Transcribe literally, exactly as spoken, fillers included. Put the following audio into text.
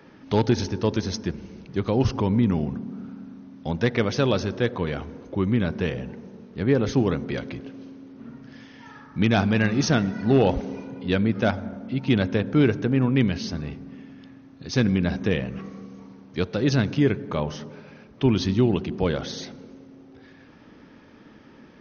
Totisesti, totisesti, joka uskoo minuun, on tekevä sellaisia tekoja kuin minä teen, ja vielä suurempiakin. Minä menen Isän luo, ja mitä ikinä te pyydätte minun nimessäni, sen minä teen, jotta Isän kirkkaus tulisi julki pojassa.